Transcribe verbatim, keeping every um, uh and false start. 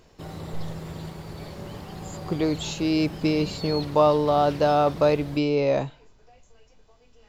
включи песню баллада о борьбе